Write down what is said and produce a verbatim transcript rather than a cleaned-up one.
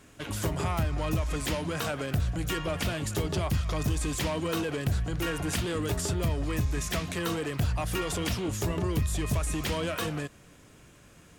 From high, while love is what we're having. We give our thanks to Jah, cause this is what we're living. We bless this lyric slow with this skunky rhythm. I feel so true from roots, you fussy boy, you image.